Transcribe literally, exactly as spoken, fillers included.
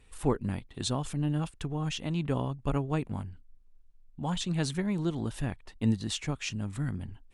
Fortnight is often enough to wash any dog but a white one. Washing has very little effect in the destruction of vermin.